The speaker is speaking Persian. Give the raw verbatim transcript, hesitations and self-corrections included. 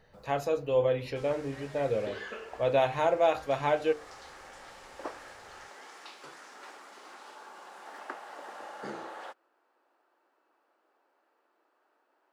ترس از داوری شدن وجود ندارد و در هر وقت و هر جا